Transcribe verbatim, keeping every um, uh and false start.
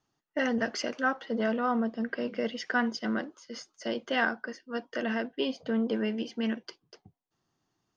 Öeldakse, et lapsed ja loomad on kõige riskantsemad, sest sa ei tea, kas võtta läheb viis tundi või viis minutit.